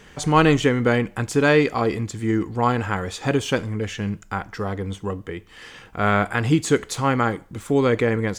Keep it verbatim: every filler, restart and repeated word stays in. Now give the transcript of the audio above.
My name's Jamie Bain, and today I interview Ryan Harris, Head of Strength and Conditioning at Dragons Rugby. Uh, and he took time out before their game against